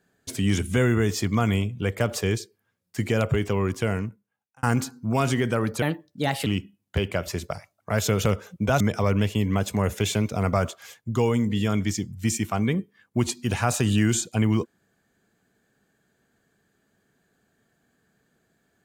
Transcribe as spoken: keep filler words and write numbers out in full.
to use very, very cheap money, like Cap says, to get a predictable return. And once you get that return, you actually pay Cap says back, right? So so that's about making it much more efficient and about going beyond V C, V C funding, which it has a use and it will